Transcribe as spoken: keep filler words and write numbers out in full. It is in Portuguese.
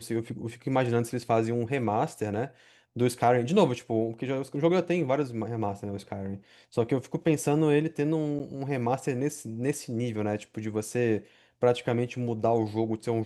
assim, eu fico, eu fico imaginando se eles fazem um remaster, né? Do Skyrim. De novo, tipo, porque já- o jogo já tem vários remaster, né? O Skyrim. Só que eu fico pensando ele tendo um, um remaster nesse, nesse nível, né? Tipo, de você praticamente mudar o jogo, de ser um